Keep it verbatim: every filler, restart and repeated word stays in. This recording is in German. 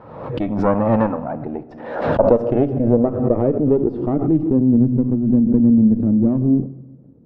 gegen seine Ernennung eingelegt. Ob das Gericht diese Macht behalten wird, ist fraglich, denn Ministerpräsident Benjamin Netanyahu